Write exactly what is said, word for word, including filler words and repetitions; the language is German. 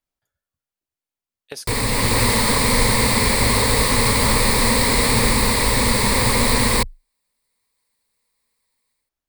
Es gibt